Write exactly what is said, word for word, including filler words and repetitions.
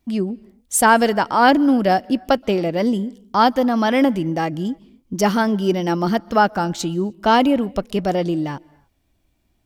ಆದಾಗ್ಯೂ, ಸಾವಿರದ ಆರುನೂರ ಇಪ್ಪತ್ತೇಳರಲ್ಲಿ ಆತನ ಮರಣದಿಂದಾಗಿ ಜಹಾಂಗೀರನ ಮಹತ್ವಾಕಾಂಕ್ಷೆಯು ಕಾರ್ಯರೂಪಕ್ಕೆ ಬರಲಿಲ್ಲ.